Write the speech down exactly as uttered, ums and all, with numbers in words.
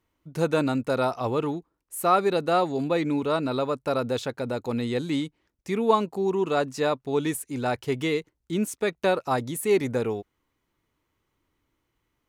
ಯುದ್ಧದ ನಂತರ ಅವರು, ಸಾವಿರದ ಒಂಬೈನೂರ ನಲವತ್ತರ ದಶಕದ ಕೊನೆಯಲ್ಲಿ, ತಿರುವಾಂಕೂರು ರಾಜ್ಯ ಪೊಲೀಸ್ ಇಲಾಖೆಗೆ ಇನ್ಸ್ಪೆಕ್ಟರ್ ಆಗಿ ಸೇರಿದರು.